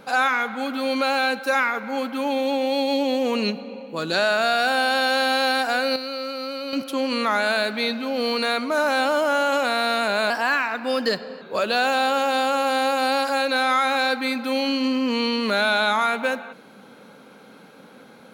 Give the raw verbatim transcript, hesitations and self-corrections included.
أعبد ما تعبدون ولا أنتم عابدون ما أعبد ولا أنا عابد ما عبدتم